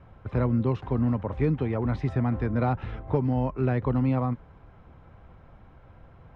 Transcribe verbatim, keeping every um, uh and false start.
Será un dos coma uno por ciento y aún así se mantendrá como la economía avanzada.